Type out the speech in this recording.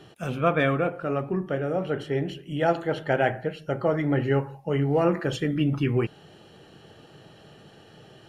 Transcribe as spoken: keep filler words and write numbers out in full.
Es va veure que la culpa era dels accents i altres caràcters de codi major o igual que cent vint-i-vuit.